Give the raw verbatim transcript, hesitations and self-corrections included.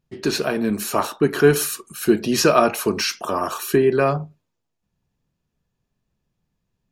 Gibt es einen Fachbegriff für diese Art von Sprachfehler?